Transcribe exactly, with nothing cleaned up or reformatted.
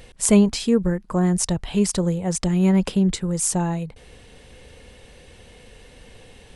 Saint Hubert glanced up hastily as Diana came to his side.